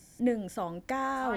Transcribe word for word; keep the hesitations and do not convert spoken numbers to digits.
หนึ่งสองเก้า